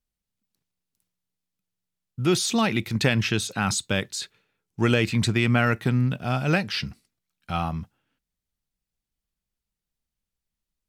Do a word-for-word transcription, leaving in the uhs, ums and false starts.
the slightly contentious aspects relating to the American uh, election. Um,